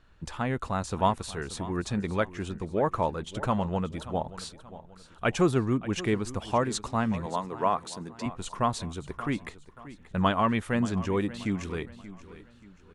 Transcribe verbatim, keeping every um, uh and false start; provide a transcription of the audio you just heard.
entire class of officers who were attending lectures at the War College to come on one of these walks. I chose a route which gave us the hardest climbing along the rocks and the deepest crossings of the creek, and my army friends enjoyed it hugely.